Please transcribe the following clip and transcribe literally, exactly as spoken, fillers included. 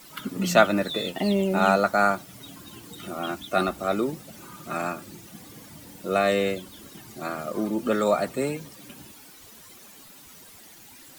Bisa bener ke uh, laka uh, tanah Palu uh, lai uh, urut delo ate